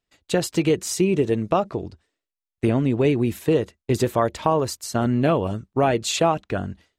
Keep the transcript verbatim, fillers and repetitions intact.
just to get seated and buckled. The only way we fit is if our tallest son, Noah, rides shotgun